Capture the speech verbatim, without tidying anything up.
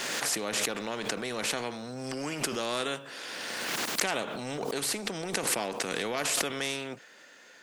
eu acho que era o nome também, eu achava muito da hora. Cara, eu sinto muita falta. Eu acho também